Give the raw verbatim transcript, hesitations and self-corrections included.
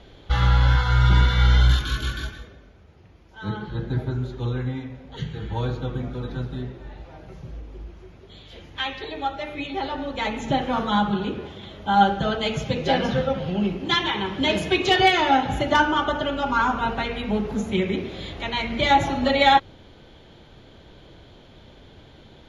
एते फिल्म्स कलेनी एते voice dubbing करछंती actually मते फील हला मो गैंगस्टर रो मां बोली तो नेक्स्ट पिक्चर ना ना ना नेक्स्ट पिक्चर है सिद्धार्थ महापात्र का मां हवा पाई भी बहुत खुशी है भी कना एते सुंदरिया